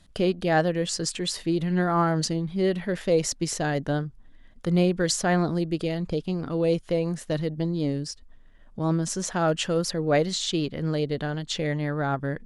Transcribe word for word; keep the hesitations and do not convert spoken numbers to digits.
Kate gathered her sister's feet in her arms and hid her face beside them. The neighbors silently began taking away things that had been used, while Missus Howe chose her whitest sheet and laid it on a chair near Robert.